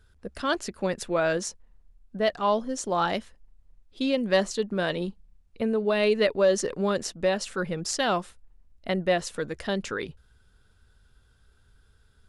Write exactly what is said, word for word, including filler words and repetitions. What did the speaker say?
The consequence was that all his life he invested money in the way that was at once best for himself and best for the country.